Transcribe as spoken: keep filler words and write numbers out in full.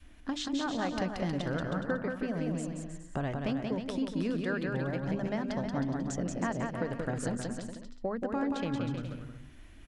I should not like to offend her or hurt her feelings, but I think we'll keep you, dirty boy, in the mantle ornaments in the attic for the present, or the barn chamber.